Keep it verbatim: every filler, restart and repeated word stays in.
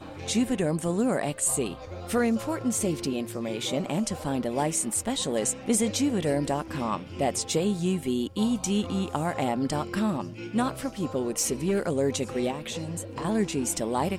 Juvederm Volure X C. For important safety information and to find a licensed specialist, visit Juvederm dot com. That's J U V E D E R M dot com. Not for people with severe allergic reactions, allergies to light